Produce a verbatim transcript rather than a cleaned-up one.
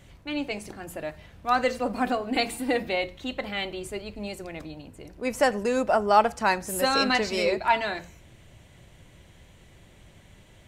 Many things to consider. Raw digital bottle next to the bed. Keep it handy so that you can use it whenever you need to. We've said lube a lot of times in so this interview. So much lube, I know.